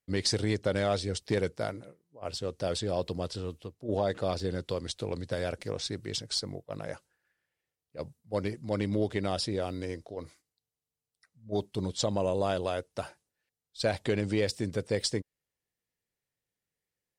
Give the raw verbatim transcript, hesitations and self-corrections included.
Miksi riittää ne asiat, jos tiedetään, vaan se on täysin automaattisesti puuhaikaa siinä toimistolla, mitä järkeä on siinä bisneksessä mukana. Ja, ja moni, moni muukin asia on niin kuin muuttunut samalla lailla, että sähköinen viestintä, tekstin